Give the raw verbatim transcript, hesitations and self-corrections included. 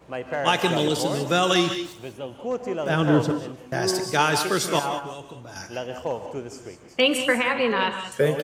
Mike and Melissa Novelli, founders of Fantastic Guys. First of all, welcome back. Thanks for having us. Thank you.